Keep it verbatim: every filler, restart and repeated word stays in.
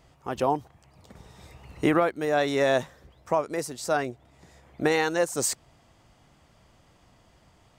Hi John. He wrote me a uh, private message saying, man, that's the